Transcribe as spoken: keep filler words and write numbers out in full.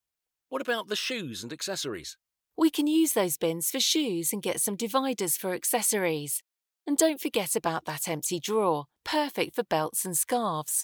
What about the shoes and accessories? We can use those bins for shoes and get some dividers for accessories. And don't forget about that empty drawer, perfect for belts and scarves.